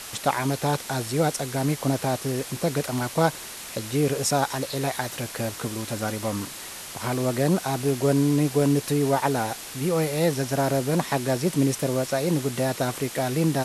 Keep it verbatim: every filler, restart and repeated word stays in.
عامتات أزيوات أقامي كنتات انتقت أماكوا حجي رئيسا العلاء أتركب كبلو تزاربهم بحال وجن أبي جوني جونتي وعلى في أو إيه زجراربن حجازيت منستر وسائل قدرات أفريقيا ليندا